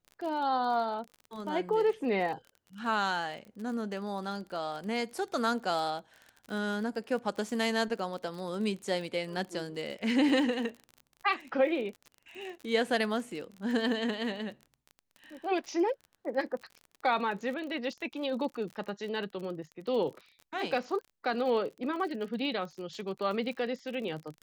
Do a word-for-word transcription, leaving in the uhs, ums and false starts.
か。そうな最高でんです。すね。はい。なのでもうなんかね、ちょっとなんか、うーん、なんか今日パッとしないなとか思ったらもう海行っちゃいみたいになっちゃうんで。かっこいい。癒されますよ。でもちなみになんか、か、まあ自分で自主的に動く形になると思うんですけど、はい。なんかその他の今までのフリーランスの仕事をアメリカでするにあたっ